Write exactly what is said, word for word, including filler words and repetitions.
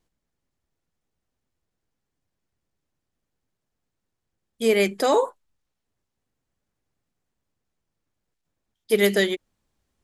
Diretor? Diretor de.